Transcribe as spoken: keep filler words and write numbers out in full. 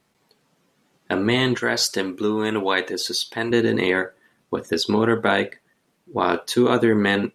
A man dressed in blue and white is suspended in air with his motorbike while two other men